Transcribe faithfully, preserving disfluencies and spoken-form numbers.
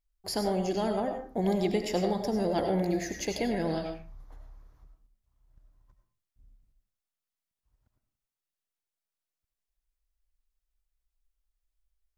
doksan oyuncular var. Onun gibi çalım atamıyorlar. Onun gibi şut çekemiyorlar.